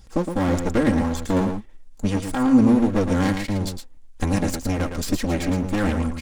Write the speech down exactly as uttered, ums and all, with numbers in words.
So far as the Barrymores go, we have found the motive of their actions, and that has cleared up the situation very much.